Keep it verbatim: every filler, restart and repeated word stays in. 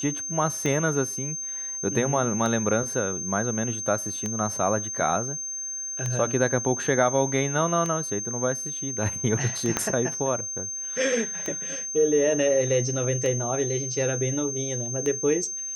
tinha tipo umas cenas assim. Eu tenho uma, Uhum. uma lembrança mais ou menos de estar assistindo na sala de casa. Só que Aham. daqui a pouco chegava alguém, não, não, não, isso aí tu não vai assistir. Daí eu tinha que sair fora, sabe? Ele é, né? Ele é de noventa e nove, ele, a gente era bem novinho, né? Mas depois